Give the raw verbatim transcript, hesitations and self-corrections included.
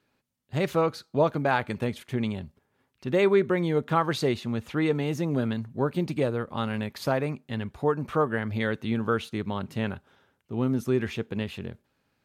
Hey folks, welcome back and thanks for tuning in. Today we bring you a conversation with three amazing women working together on an exciting and important program here at the University of Montana, the Women's Leadership Initiative.